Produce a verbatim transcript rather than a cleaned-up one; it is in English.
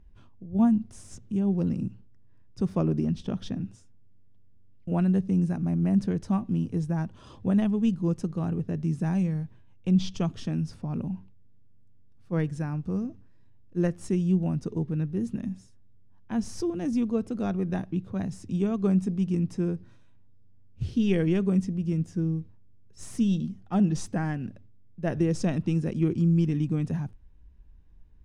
once you're willing to follow the instructions. One of the things that my mentor taught me is that whenever we go to God with a desire, instructions follow. For example, let's say you want to open a business. As soon as you go to God with that request, you're going to begin to hear, you're going to begin to see, understand that there are certain things that you're immediately going to have